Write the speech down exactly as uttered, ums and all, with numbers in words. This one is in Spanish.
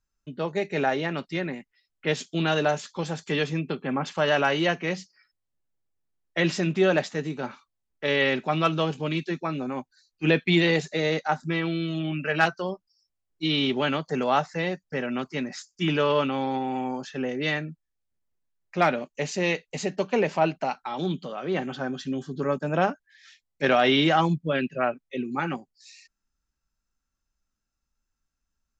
un toque que la I A no tiene, que es una de las cosas que yo siento que más falla la I A, que es el sentido de la estética, el cuándo algo es bonito y cuándo no. Tú le pides, eh, hazme un relato y bueno, te lo hace, pero no tiene estilo, no se lee bien. Claro, ese, ese toque le falta aún todavía, no sabemos si en un futuro lo tendrá, pero ahí aún puede entrar el humano.